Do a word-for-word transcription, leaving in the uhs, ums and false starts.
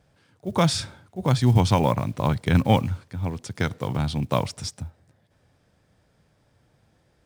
Kukas, kukas Juho Saloranta oikein on? Haluatko kertoa vähän sun taustasta?